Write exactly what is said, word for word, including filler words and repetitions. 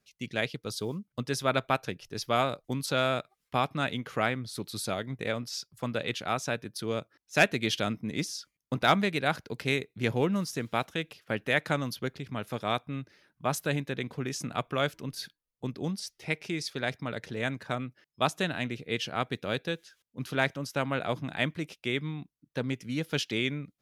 die gleiche Person. Und das war der Patrick. Das war unser Partner in Crime sozusagen, der uns von der H R-Seite zur Seite gestanden ist. Und da haben wir gedacht, okay, wir holen uns den Patrick, weil der kann uns wirklich mal verraten, was da hinter den Kulissen abläuft und, und uns Techies vielleicht mal erklären kann, was denn eigentlich H R bedeutet und vielleicht uns da mal auch einen Einblick geben, damit wir verstehen,